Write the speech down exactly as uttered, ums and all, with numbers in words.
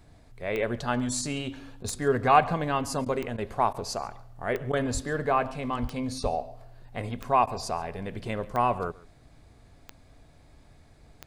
Okay, every time you see the Spirit of God coming on somebody and they prophesy. All right, when the Spirit of God came on King Saul and he prophesied and it became a proverb,